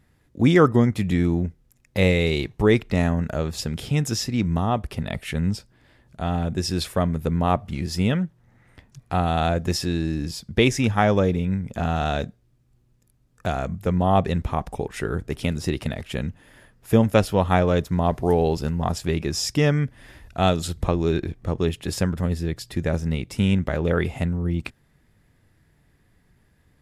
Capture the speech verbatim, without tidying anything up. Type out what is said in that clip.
we are going to do a breakdown of some Kansas City mob connections. Uh, this is from the Mob Museum. Uh, this is basically highlighting uh, uh, the mob in pop culture, the Kansas City connection. Film festival highlights mob roles in Las Vegas Skim. Uh, this was publi- published December twenty-sixth, twenty eighteen by Larry Henrique.